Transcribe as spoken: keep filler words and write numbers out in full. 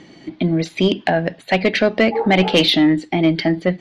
in receipt of psychotropic medications and intensive